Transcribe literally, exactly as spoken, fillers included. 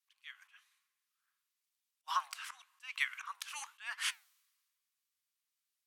Gud. Och han trodde Gud. Han trodde